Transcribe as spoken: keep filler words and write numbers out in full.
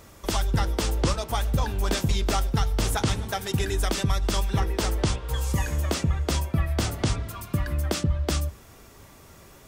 Fat cat, run up and down with a V black cat. It's a hand that me guineas and me magnum lock.